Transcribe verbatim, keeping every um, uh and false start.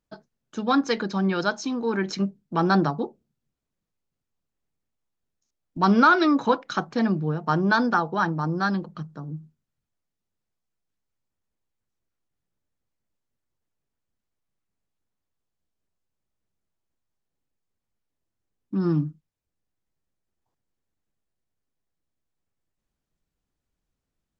두 번째 그 전 여자친구를 지금 만난다고? 만나는 것 같아는 뭐야? 만난다고? 아니, 만나는 것 같다고? 음,